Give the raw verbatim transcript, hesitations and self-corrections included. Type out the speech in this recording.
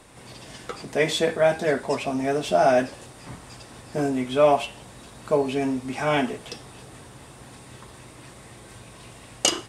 But they sit right there, of course, on the other side, and then the exhaust goes in behind it.